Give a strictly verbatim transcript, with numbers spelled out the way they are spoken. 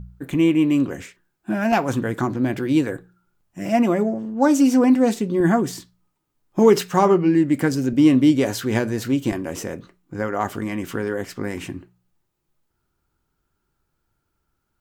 or Canadian English. Uh, that wasn't very complimentary either. Anyway, why is he so interested in your house? Oh, it's probably because of the B and B guests we had this weekend, I said, without offering any further explanation.